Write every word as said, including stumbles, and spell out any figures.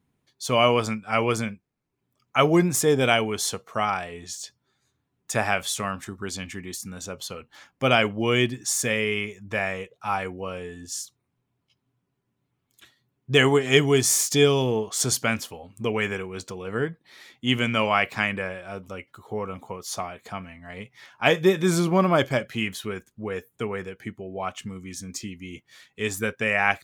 So I wasn't, I wasn't, I wouldn't say that I was surprised to have stormtroopers introduced in this episode, but I would say that I was there. It was still suspenseful the way that it was delivered, even though I kind of like quote unquote saw it coming. Right. I, th- this is one of my pet peeves with, with the way that people watch movies and T V is that they act